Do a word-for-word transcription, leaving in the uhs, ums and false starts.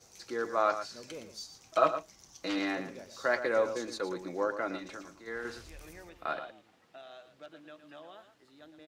gearbox no games. up and crack it open so we can work on the internal gears. Uh, Brother Noah is a young man.